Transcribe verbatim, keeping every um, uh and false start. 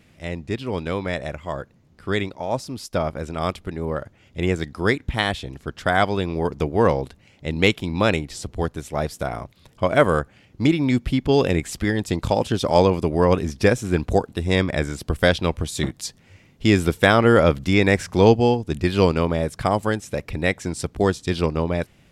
and digital nomad at heart, creating awesome stuff as an entrepreneur, and he has a great passion for traveling wor- the world and making money to support this lifestyle. However, meeting new people and experiencing cultures all over the world is just as important to him as his professional pursuits. He is the founder of D N X Global, the Digital Nomads Conference that connects and supports digital nomads.